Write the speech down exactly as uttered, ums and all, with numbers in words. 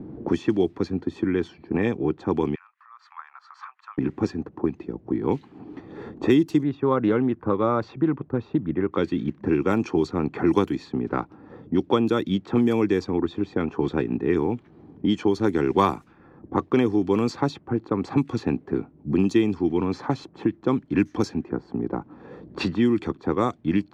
구십오 퍼센트 신뢰 수준의 오차 범위 플러스 마이너스 삼 점 일 퍼센트 포인트였고요. 제이티비씨와 리얼미터가 십일부터 십일일까지 이틀간 조사한 결과도 있습니다. 유권자 이천 명을 대상으로 실시한 조사인데요. 이 조사 결과 박근혜 후보는 사십팔 점 삼 퍼센트, 문재인 후보는 사십칠 점 일 퍼센트였습니다. 지지율 격차가 일